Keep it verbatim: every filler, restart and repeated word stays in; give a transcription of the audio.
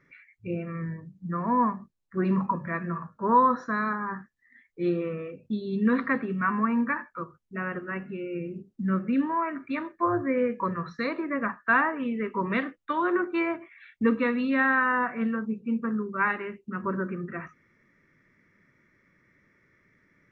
eh, ¿no? Pudimos comprarnos cosas, eh, y no escatimamos en gastos. La verdad que nos dimos el tiempo de conocer y de gastar y de comer todo lo que, lo que había en los distintos lugares. Me acuerdo que en Brasil